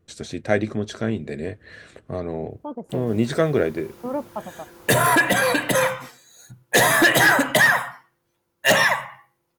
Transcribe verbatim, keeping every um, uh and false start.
したし、大陸も近いんでね、あの、そうですようん、ね。にじかんぐらいで、ヨーロッパとか。